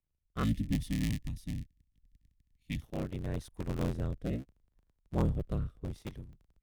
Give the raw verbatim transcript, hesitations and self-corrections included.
আঠ বছৰৰ পাছত শেষৰ দিনা স্কুললৈ যাওঁতে মই হতাশ হৈছিলোঁ।